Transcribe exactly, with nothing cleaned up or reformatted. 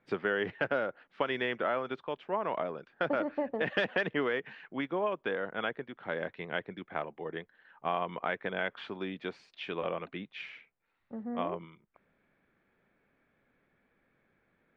It's a very funny named island. It's called Toronto Island. Anyway, we go out there and I can do kayaking. I can do paddleboarding. Um, I can actually just chill out on a beach. Mm-hmm. Um,